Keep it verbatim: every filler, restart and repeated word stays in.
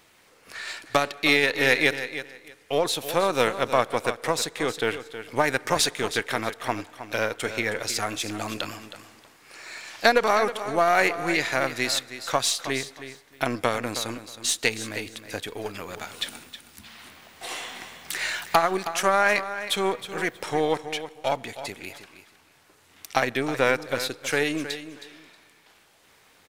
But it, it also further about what the prosecutor, why the prosecutor cannot come uh, to hear Assange in London, and about why we have this costly and burdensome stalemate that you all know about. I will try to report objectively. I do that as a trained